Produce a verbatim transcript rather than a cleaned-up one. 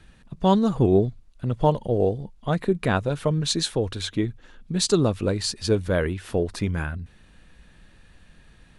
Upon the whole, and upon all I could gather from Missus Fortescue, Mister Lovelace is a very faulty man.